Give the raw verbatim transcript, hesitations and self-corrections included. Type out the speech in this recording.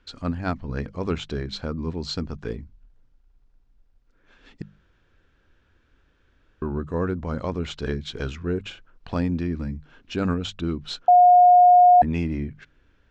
Unhappily, other states had little sympathy. Were regarded by other states as rich, plain-dealing, generous dupes, needy,